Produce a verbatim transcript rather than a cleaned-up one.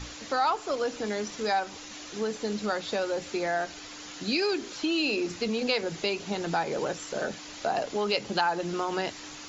For also listeners who have listened to our show this year, you teased and you gave a big hint about your listserv, but we'll get to that in a moment.